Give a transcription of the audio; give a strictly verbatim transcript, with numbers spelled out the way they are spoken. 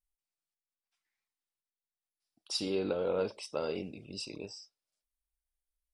Sí, la verdad es que estaba bien difíciles.